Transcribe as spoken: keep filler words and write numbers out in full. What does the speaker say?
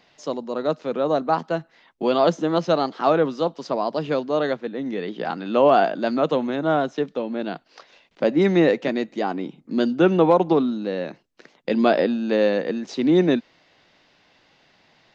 الدرجات في الرياضه البحته، وناقص لي مثلا حوالي بالظبط سبعتاشر درجه في الانجليش، يعني اللي هو لميتهم هنا سبتهم هنا. فدي م- كانت يعني من ضمن برضو ال الم... ال... السنين